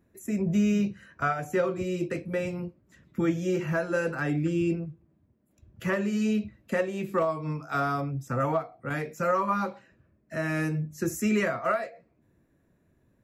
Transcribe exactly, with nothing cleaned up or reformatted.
Cindy, uh, Xiao Li, Teck Meng, Puyi, Helen, Eileen, Kelly, Kelly from um, Sarawak, right? Sarawak, and Cecilia. All right.